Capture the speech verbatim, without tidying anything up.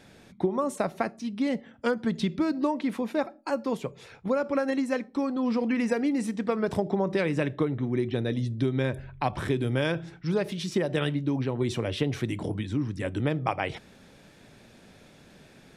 commence à fatiguer un petit peu, donc il faut faire attention. Voilà pour l'analyse Alcon aujourd'hui les amis, n'hésitez pas à me mettre en commentaire les Alcon que vous voulez que j'analyse demain, après-demain. Je vous affiche ici la dernière vidéo que j'ai envoyée sur la chaîne, je fais des gros bisous, je vous dis à demain, bye bye.